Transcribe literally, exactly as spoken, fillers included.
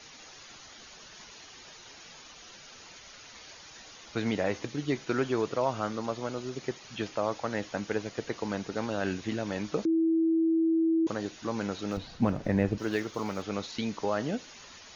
Pues mira, este proyecto lo llevo trabajando más o menos desde que yo estaba con esta empresa que te comento que me da el filamento. Con ellos por lo menos unos, bueno, en ese proyecto por lo menos unos cinco años.